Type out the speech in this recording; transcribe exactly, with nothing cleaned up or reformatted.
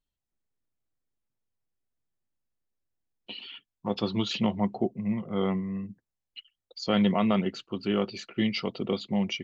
Warte, das muss ich noch mal gucken. Ähm, das war in dem anderen Exposé, warte, ich screenshotte das mal und